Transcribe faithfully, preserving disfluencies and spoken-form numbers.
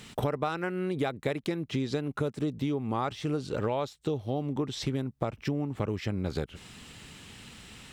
کھۄربانن یا گَرِ کٮ۪ن چیٖزن خٲطرٕ دِیِو مارشلز، راس تہٕ ہوم گُڈز ہِوٮ۪ن پرچوٗن فروشن نظر۔